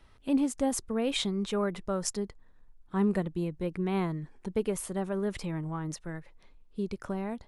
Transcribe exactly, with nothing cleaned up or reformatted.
In his desperation, George boasted, "I'm going to be a big man, the biggest that ever lived here in Winesburg," he declared.